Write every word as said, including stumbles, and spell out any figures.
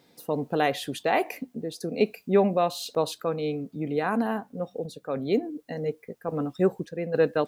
van Paleis Soestdijk. Dus toen ik jong was, was koningin Juliana nog onze koningin. En ik kan me nog heel goed herinneren dat